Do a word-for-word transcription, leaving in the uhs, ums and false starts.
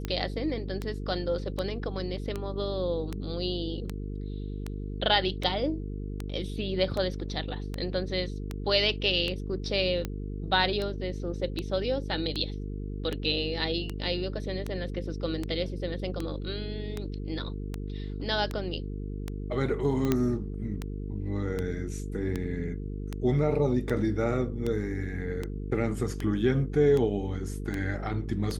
que hacen, entonces cuando se ponen como en ese modo muy radical, eh, sí dejo de escucharlas. Entonces puede que escuche varios de sus episodios a medias, porque hay, hay ocasiones en las que sus comentarios sí se me hacen como, mmm, no, no va conmigo. A ver, uh, este, una radicalidad eh, transexcluyente o este antimasculinidad